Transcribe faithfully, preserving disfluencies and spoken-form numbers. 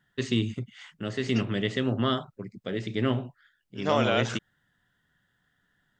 sé si, no sé si nos merecemos más, porque parece que no, y No, vamos a la ver verdad. si